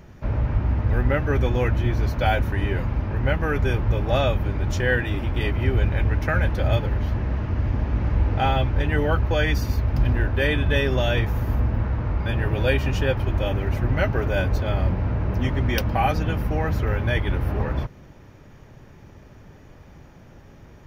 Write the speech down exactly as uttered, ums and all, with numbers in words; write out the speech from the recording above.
Remember the Lord Jesus died for you. Remember the, the love and the charity he gave you, and, and return it to others. Um, in your workplace, in your day-to-day life, in your relationships with others, remember that um, you can be a positive force or a negative force.